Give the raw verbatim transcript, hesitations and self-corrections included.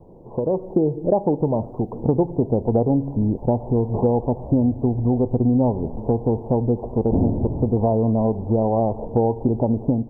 Chorowcy Rafał Tomaszczuk. Produkty te, podarunki trafią do pacjentów długoterminowych. Są to osoby, które często przebywają na oddziałach po kilka miesięcy.